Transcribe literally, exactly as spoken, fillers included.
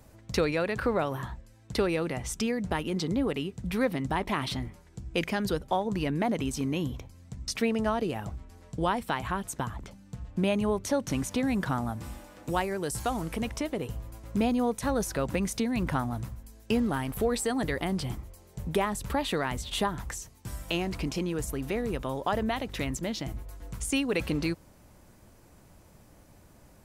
Toyota Corolla. Toyota, steered by ingenuity, driven by passion. It comes with all the amenities you need. Streaming audio, Wi-Fi hotspot, manual tilting steering column, wireless phone connectivity, manual telescoping steering column, inline four-cylinder engine, gas pressurized shocks, and continuously variable automatic transmission. See what it can do.